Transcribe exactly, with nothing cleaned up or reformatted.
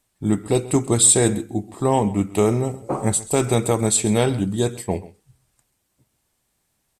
Le plateau possède au plan d'automne un stade international de biathlon.